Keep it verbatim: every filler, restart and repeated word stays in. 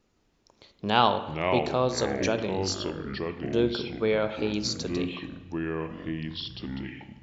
Now, now because of dragons, because of dragons look where he is today. Look where he is today.